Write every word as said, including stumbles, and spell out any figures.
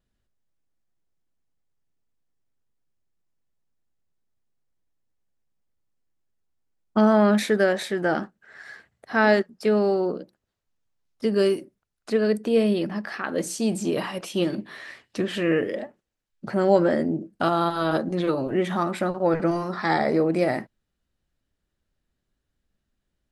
哦，是的，是的，他就这个这个电影，它卡的细节还挺，就是可能我们呃那种日常生活中还有点。